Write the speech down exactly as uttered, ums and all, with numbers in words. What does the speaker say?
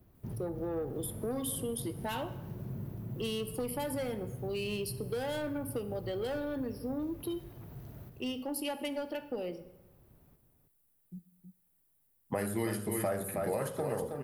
que eu vou os cursos e tal, e fui fazendo, fui estudando, fui modelando junto e consegui aprender outra coisa. Mas hoje tu faz o que gosta ou não?